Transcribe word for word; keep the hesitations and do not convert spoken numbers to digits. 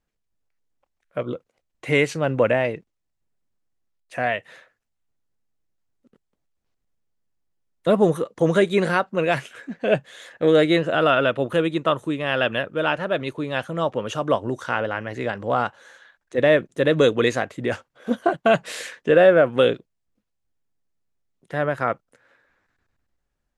แบบเทสมันบ่ได้ใช่แล้วผมเคผมเคยกินครับเหมือนกันผมเคยกินอร่อยอร่อยผมเคยไปกินตอนคุยงานอะไรแบบเนี้ยเวลาถ้าแบบมีคุยงานข้างนอกผมชอบหลอกลูกค้าไปร้านเม็กซิกันเพราะว่าจะได้จะได้เบิกบริษัททีเดียวจะได้แบบเบิกใช่ไหมครับ